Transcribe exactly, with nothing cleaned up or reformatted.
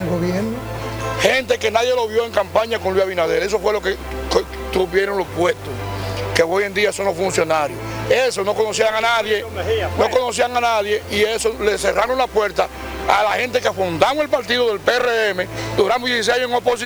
Gobierno. Gente que nadie lo vio en campaña con Luis Abinader, eso fue lo que tuvieron los puestos, que hoy en día son los funcionarios. Eso no conocían a nadie, no conocían a nadie y eso le cerraron la puerta a la gente que fundamos el partido del P R M, duramos dieciséis años en oposición.